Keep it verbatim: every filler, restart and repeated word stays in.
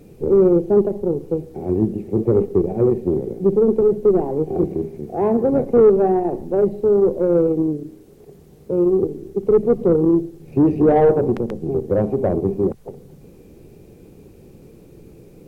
E Santa Croce. Ah, lì di fronte all'ospedale, signora? Di fronte all'ospedale, sì. Ah, sì, sì. Angolo che va verso eh, eh, i Tre Portoni. Sì, sì, ho capito, capito. Grazie tanto, signora.